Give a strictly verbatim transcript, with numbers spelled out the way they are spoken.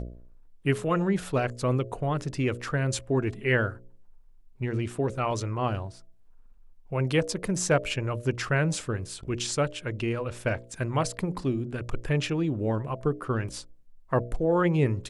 If one reflects on the quantity of transported air, nearly four thousand miles, one gets a conception of the transference which such a gale effects and must conclude that potentially warm upper currents are pouring into